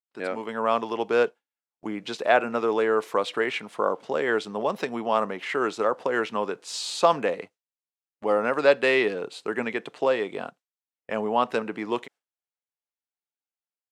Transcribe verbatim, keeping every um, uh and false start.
that's yeah. moving around a little bit. We just add another layer of frustration for our players. And the one thing we want to make sure is that our players know that someday, whenever that day is, they're going to get to play again. And we want them to be looking